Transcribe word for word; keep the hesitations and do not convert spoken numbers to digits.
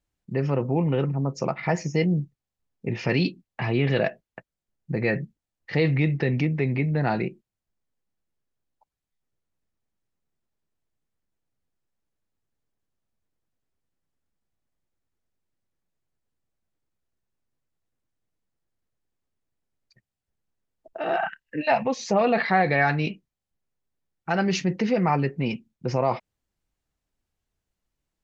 ليفربول من غير محمد صلاح، حاسس ان الفريق هيغرق بجد. خايف جدا جدا جدا عليه. آه لا، بص هقول لك حاجه يعني، انا مش متفق مع الاثنين بصراحه.